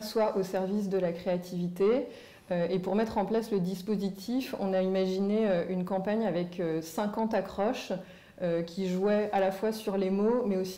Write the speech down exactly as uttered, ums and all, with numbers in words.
soit au service de la créativité. Et pour mettre en place le dispositif, on a imaginé une campagne avec cinquante accroches qui jouaient à la fois sur les mots, mais aussi